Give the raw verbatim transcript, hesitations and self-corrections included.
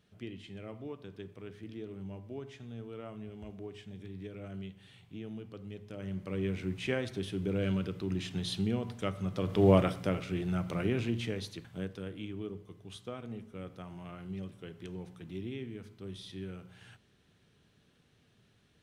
Перечень работ – это профилируем обочины, выравниваем обочины грейдерами, и мы подметаем проезжую часть, то есть убираем этот уличный смет, как на тротуарах, так же и на проезжей части. Это и вырубка кустарника, там мелкая пиловка деревьев, то есть